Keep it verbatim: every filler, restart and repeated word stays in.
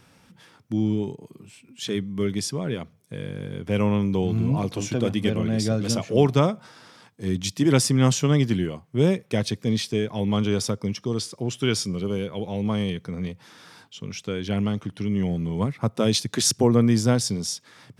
Bu şey bölgesi var ya, e, Verona'nın da olduğu hmm, Alto Sud Adige bölgesi. Mesela şu. orada e, ciddi bir asimilasyona gidiliyor ve gerçekten işte Almanca yasaklanıyor çünkü orası Avusturya sınırı ve Almanya'ya yakın, hani sonuçta Jermen kültürünün yoğunluğu var. Hatta işte kış sporlarında izlersiniz.